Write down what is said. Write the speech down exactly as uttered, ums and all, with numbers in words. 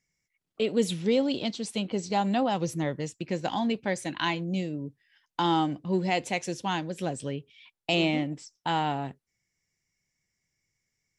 it was really interesting because y'all know I was nervous because the only person I knew um, who had Texas swine was Leslie. And mm-hmm. uh,